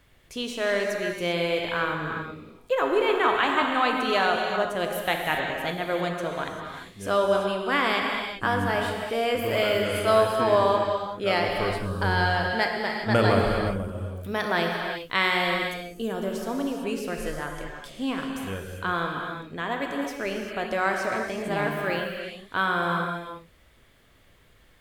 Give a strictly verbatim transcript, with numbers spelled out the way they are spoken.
T-shirts, we did, um, you know, we didn't know. I had no idea what to expect out of this. I never went to one. Yeah. So when we went, I was like, this is so cool. Yeah, uh, Met, Met, MetLife. MetLife. And, you know, there's so many resources out there. Camps. Yes. Um, not everything is free, but there are certain things that are free. Um,